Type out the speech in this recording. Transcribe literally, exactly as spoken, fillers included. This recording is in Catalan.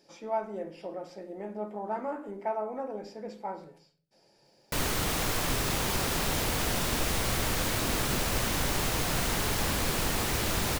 informació adient sobre el seguiment del programa en cada una de les seves fases.